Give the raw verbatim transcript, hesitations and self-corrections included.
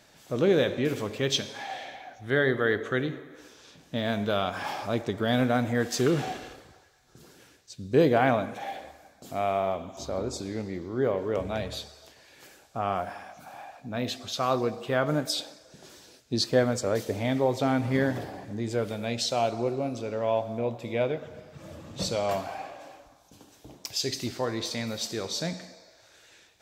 But look at that beautiful kitchen. Very, very pretty. And uh, I like the granite on here too. It's a big island. Um, so this is going to be real, real nice. Uh, nice solid wood cabinets. These cabinets, I like the handles on here. And these are the nice solid wood ones that are all milled together. So sixty forty stainless steel sink.